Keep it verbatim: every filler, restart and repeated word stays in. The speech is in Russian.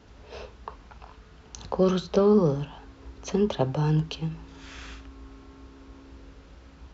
курс доллара в центробанке